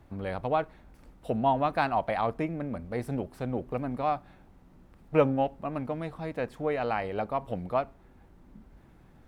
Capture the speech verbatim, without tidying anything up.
เลยครับเพราะว่าผมมองว่าการออกไปเอาท์ติ้งมันเหมือนไปสนุกสนุกแล้วมันก็เปลืองงบแล้วมันก็ไม่ค่อยจะช่วยอะไรแล้วก็ผมก็